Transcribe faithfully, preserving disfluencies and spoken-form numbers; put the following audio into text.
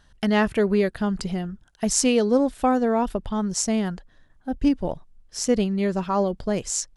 And after we are come to him, I see a little farther off upon the sand a people sitting near the hollow place.